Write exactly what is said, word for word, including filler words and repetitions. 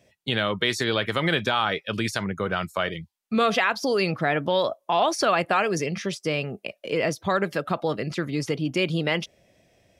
you know, basically like, if I'm going to die, at least I'm going to go down fighting. Moshe, absolutely incredible. Also, I thought it was interesting, as part of a couple of interviews that he did, he mentioned